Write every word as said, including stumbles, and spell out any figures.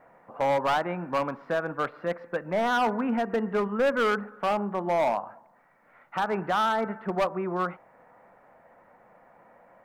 Paul writing, Romans seven, verse six, "But now we have been delivered from the law, having died to what we were